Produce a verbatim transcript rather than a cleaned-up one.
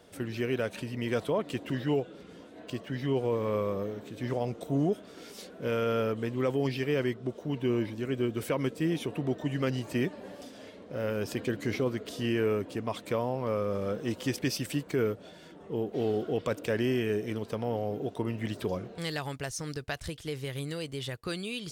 Il faut gérer la crise migratoire qui est toujours, qui est toujours, euh, qui est toujours en cours. Euh, mais nous l'avons géré avec beaucoup de, je dirais, de, de fermeté et surtout beaucoup d'humanité. Euh, c'est quelque chose qui est, euh, qui est marquant euh, et qui est spécifique euh, au, au, au Pas-de-Calais et, et notamment aux communes du littoral. La remplaçante de Patrick Léverino est déjà connue. Il